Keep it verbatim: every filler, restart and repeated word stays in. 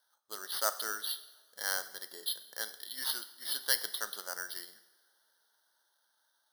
the receptors, and mitigation. And you should you should think in terms of energy.